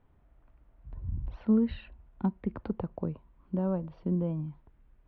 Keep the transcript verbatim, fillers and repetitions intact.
слышь, а ты кто такой? давай до свидания